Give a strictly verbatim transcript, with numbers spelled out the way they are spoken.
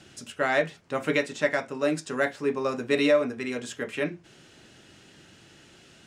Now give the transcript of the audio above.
subscribed. Don't forget to check out the links directly below the video in the video description.